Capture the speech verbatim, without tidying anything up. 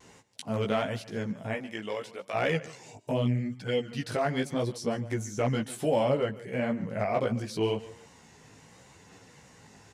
Also da echt ähm, einige Leute dabei und ähm, die tragen wir jetzt mal sozusagen gesammelt vor. Da ähm, erarbeiten sich so